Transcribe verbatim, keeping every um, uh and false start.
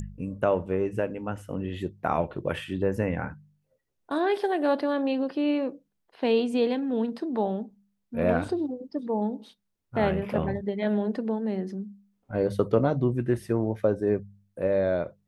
em talvez animação digital, que eu gosto de desenhar. Ai, que legal. Eu tenho um amigo que fez e ele é muito bom. É, Muito, muito bom. ah, Sério, o trabalho então. dele é muito bom mesmo. Aí eu só tô na dúvida se eu vou fazer